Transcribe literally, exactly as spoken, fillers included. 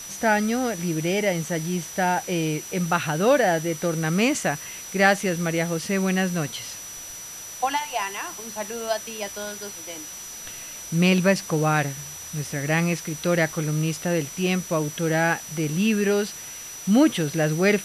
Castaño, librera, ensayista, eh, embajadora de Tornamesa. Gracias, María José, buenas noches. Hola, Diana, un saludo a ti y a todos los oyentes. Melba Escobar, nuestra gran escritora, columnista del Tiempo, autora de libros, muchos, Las huérfanas.